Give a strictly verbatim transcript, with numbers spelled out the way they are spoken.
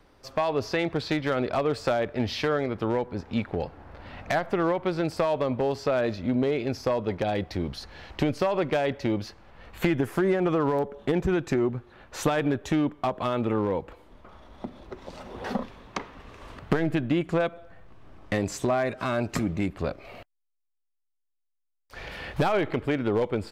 Let's follow the same procedure on the other side, ensuring that the rope is equal. After the rope is installed on both sides, you may install the guide tubes. To install the guide tubes, feed the free end of the rope into the tube, sliding the tube up onto the rope. Bring to D-clip and slide onto D-clip. Now we've completed the rope installation.